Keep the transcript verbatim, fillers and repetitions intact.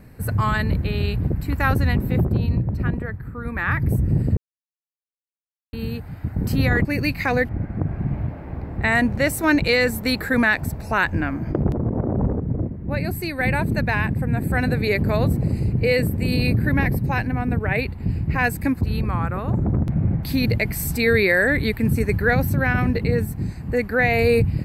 On a two thousand fifteen Tundra Crew Max. The T R completely colored. And this one is the Crew Max Platinum. What you'll see right off the bat from the front of the vehicles is the Crew Max Platinum on the right has complete model. Keyed exterior. You can see the grille surround is the gray.